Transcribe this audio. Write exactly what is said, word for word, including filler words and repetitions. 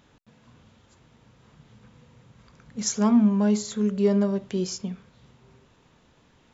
ислам майсульгенова песни